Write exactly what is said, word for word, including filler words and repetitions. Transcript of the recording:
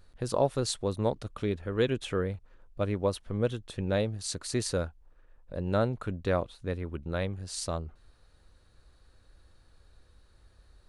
His office was not declared hereditary, but he was permitted to name his successor, and none could doubt that he would name his son.